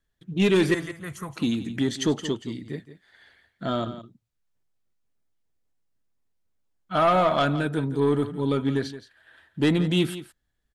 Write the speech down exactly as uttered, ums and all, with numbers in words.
Bir özellikle çok iyiydi. Bir çok çok iyiydi. Aa, aa, anladım, doğru olabilir. Benim bir